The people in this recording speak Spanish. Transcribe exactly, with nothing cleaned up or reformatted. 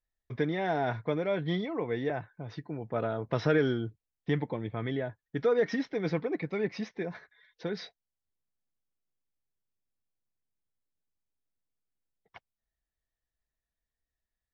Tenía, cuando era niño lo veía, así como para pasar el tiempo con mi familia. Y todavía existe, me sorprende que todavía existe, ¿sabes?